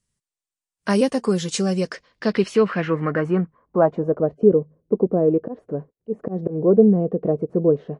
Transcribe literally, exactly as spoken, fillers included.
А я такой же человек, как и все, вхожу в магазин, плачу за квартиру, покупаю лекарства, и с каждым годом на это тратится больше.